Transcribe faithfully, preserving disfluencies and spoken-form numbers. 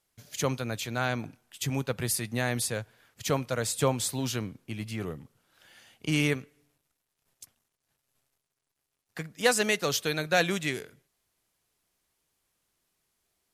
в чем-то начинаем, к чему-то присоединяемся, в чем-то растем, служим и лидируем. И я заметил, что иногда люди